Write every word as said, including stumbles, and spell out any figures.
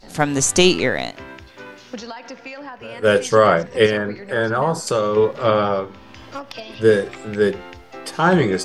from the state you're in. Would you like to feel how the That's right. And and also uh, okay. the the timing is